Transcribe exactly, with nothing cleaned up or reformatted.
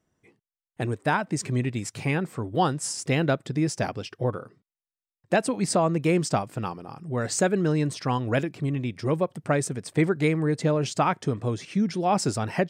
And with that, these communities can, for once, stand up to the established order. That's what we saw in the GameStop phenomenon, where a seven million strong Reddit community drove up the price of its favorite game retailer's stock to impose huge losses on hedge